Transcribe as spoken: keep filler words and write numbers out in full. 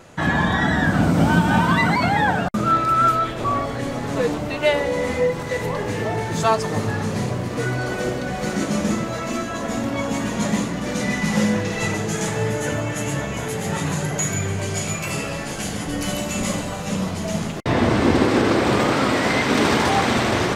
刷子吗？